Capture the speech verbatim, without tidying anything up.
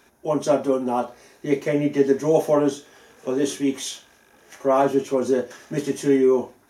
once I'd done that, they Kenny did the draw for us for this week's prize, which was a Mister two U